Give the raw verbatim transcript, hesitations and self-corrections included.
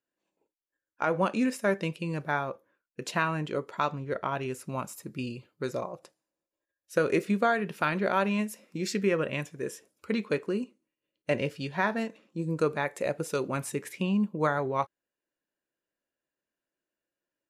I want you to start thinking about the challenge or problem your audience wants to be resolved. So if you've already defined your audience, you should be able to answer this pretty quickly. And if you haven't, you can go back to episode one sixteen where I walk